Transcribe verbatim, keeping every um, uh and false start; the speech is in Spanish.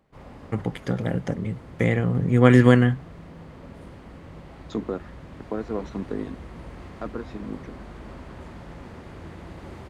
Un poquito raro también, pero igual es buena. Súper, me parece bastante bien. Aprecio mucho.